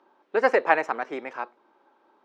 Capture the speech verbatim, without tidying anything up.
แล้วจะเสร็จภายในสามนาทีไหมครับ